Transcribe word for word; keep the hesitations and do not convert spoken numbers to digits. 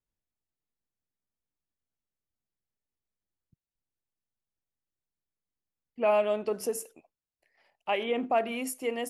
Claro, entonces ahí en París tienes